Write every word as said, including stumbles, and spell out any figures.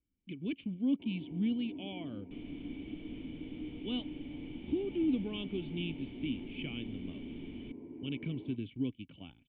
Which rookies really are? Well, who do the Broncos need to see shine the most when it comes to this rookie class?